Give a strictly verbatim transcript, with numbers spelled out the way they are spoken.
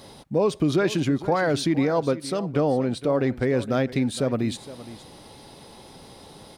Most possessions require C D L, but some don't, and starting pay is nineteen seventies.